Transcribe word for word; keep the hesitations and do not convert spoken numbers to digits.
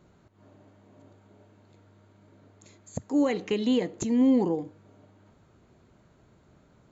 сколько лет тимуру